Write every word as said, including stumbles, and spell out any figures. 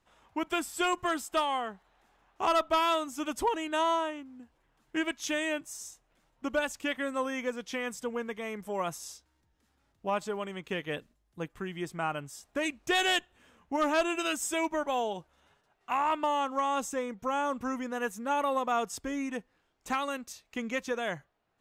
with the superstar out of bounds to the twenty-nine. We have a chance. The best kicker in the league has a chance to win the game for us. Watch, they won't even kick it like previous Maddens. They did it! We're headed to the Super Bowl. Amon-Ra Saint Brown proving that it's not all about speed. Talent can get you there.